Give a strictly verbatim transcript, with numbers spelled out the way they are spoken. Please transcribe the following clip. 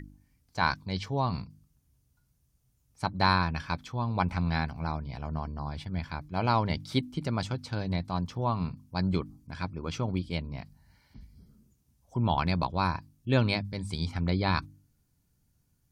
จากในช่วงสัปดาห์นะครับช่วงวันทำงานของเราเนี่ยเรานอนน้อยใช่ไหมครับแล้วเราเนี่ยคิดที่จะมาชดเชยในตอนช่วงวันหยุดนะครับหรือว่าช่วงวีคเอนด์เนี่ยคุณหมอเนี่ยบอกว่าเรื่องนี้เป็นสิ่งที่ทำได้ยาก